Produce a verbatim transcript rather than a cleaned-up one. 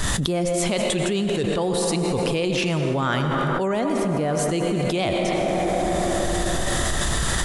Guests had to drink the toasting Caucasian wine or anything else they could get.